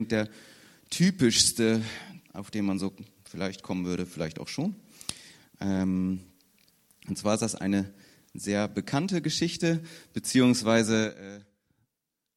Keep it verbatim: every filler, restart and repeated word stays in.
Der typischste, auf den man so vielleicht kommen würde, vielleicht auch schon. Ähm, und zwar ist das eine sehr bekannte Geschichte, beziehungsweise äh,